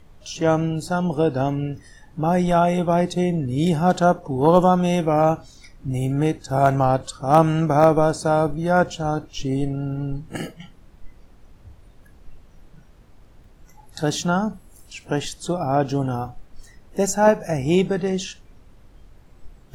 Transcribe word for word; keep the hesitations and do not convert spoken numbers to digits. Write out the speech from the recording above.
Shyam samhridam mayaivaite nihata purvameva nimittan matram bhavasavyachachin. Krishna spricht zu Arjuna: Deshalb erhebe dich